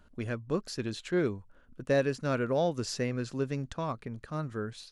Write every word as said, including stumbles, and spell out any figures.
We have books, it is true, but that is not at all the same as living talk and converse.